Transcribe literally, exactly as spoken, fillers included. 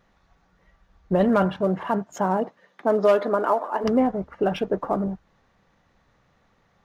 Wenn man schon Pfand zahlt, dann sollte man auch eine Mehrwegflasche bekommen.